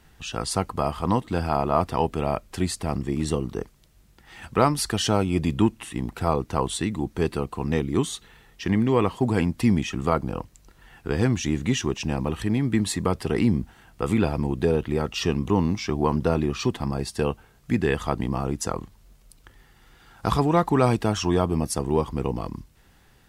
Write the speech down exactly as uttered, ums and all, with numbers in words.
שעסק בהכנות להעלאת האופרה טריסטן ואיזולדה. ברמס קשה ידידות עם קרל טאוסיג ופטר קורנליוס, שנמנו על החוג האינטימי של וגנר, והם שהפגישו את שני המלחינים במסיבת רעים בווילה המהודרת ליד שנברון, שהוא עמדה לרשות המייסטר בידי אחד ממעריציו. החבורה כולה הייתה שרויה במצב רוח מרומם.